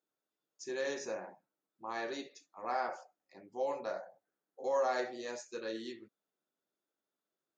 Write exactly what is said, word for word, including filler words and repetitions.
Teresa, Mayrit, Ralph, and Vonda all arrive yesterday evening.